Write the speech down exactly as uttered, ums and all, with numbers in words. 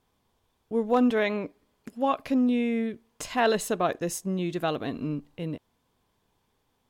we're wondering, what can you tell us about this new development in, in